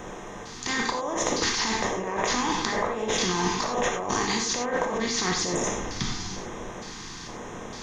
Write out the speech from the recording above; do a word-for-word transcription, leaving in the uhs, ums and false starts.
Their goal is to protect natural, recreational, cultural, and historical resources.